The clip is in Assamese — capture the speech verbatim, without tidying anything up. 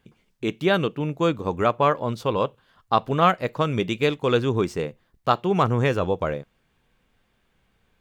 এতিয়া নতুনকৈ ঘগ্ৰাপাৰ অঞ্চলত আপোনাৰ এখন মেডিকেল কলেজো হৈছে, তাতো মানুহে যাব পাৰে